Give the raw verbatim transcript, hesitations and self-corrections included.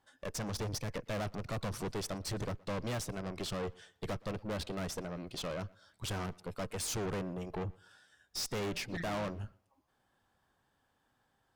Että semmoista ihmistä, jotka ei välttämättä katso futista, mutta silti katsoo miesten M M-kisoja, niin katsoo nyt myöskin naisten M M-kisoja, kun se on kaikkein suurin niin kuin, stage, mitä on.